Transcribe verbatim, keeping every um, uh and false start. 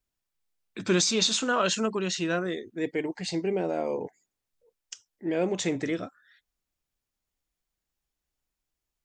Pero sí, eso es una, es una curiosidad de, de Perú que siempre me ha dado, me ha dado mucha intriga.